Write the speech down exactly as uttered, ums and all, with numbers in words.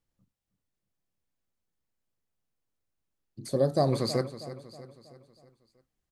اتفرجت على مسلسلات.